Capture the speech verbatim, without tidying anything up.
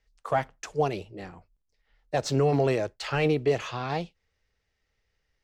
cracked twenty now. That's normally a tiny bit high.